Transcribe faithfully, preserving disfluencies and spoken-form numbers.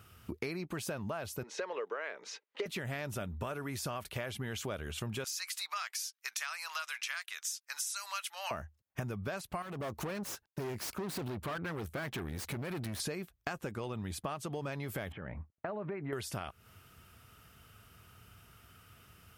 eighty percent less than similar brands. Get your hands on buttery soft cashmere sweaters from just sixty bucks, Italian leather jackets, and so much more. And the best part about Quince, they exclusively partner with factories committed to safe, ethical, and responsible manufacturing. Elevate your style.